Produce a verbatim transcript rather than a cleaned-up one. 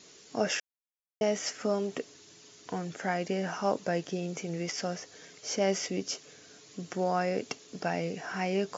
Australian shares firmed on Friday, helped by gains in resource shares which buoyed by higher